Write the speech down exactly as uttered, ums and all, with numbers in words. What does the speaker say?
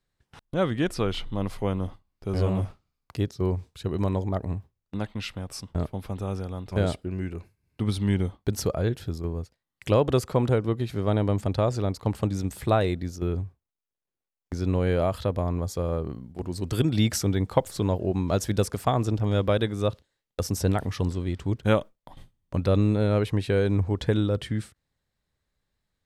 Ja, wie geht's euch, meine Freunde der Sonne? Ja, geht so. Ich habe immer noch Nacken. Nackenschmerzen ja. vom Phantasialand. Ja. Ich bin müde. Du bist müde. Bin zu alt für sowas. Ich glaube, das kommt halt wirklich, wir waren ja beim Phantasialand, es kommt von diesem Fly, diese, diese neue Achterbahn, was da, wo du so drin liegst und den Kopf so nach oben. Als wir das gefahren sind, haben wir ja beide gesagt, dass uns der Nacken schon so weh tut. Ja. Und dann äh, habe ich mich ja in Hotel Latif